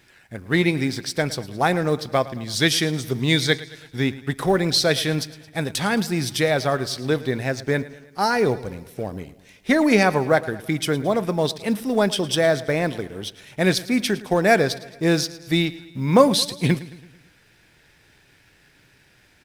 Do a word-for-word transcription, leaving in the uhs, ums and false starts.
And reading these extensive liner notes about the musicians, the music, the recording sessions, and the times these jazz artists lived in has been eye-opening for me. Here we have a record featuring one of the most influential jazz band leaders, and his featured cornetist is the most in